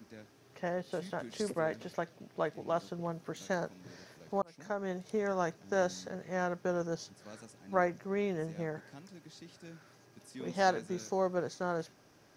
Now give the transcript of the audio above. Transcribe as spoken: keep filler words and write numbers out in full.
Okay, so it's not too bright, just like like less than one percent. I want to come in here like this and add a bit of this bright green in here. We had it before, but it's not as